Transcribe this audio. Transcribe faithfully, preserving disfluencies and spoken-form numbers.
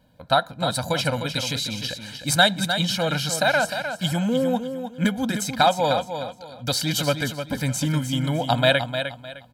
Так, ну, захоче так, робити щось інше. інше. І знайдуть і іншого режисера, і йому, йому не буде цікаво досліджувати потенційну війну Америки.